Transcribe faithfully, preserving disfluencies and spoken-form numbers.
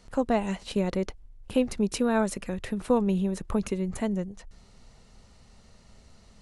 Colbert, she added, came to me two hours ago to inform me he was appointed intendant.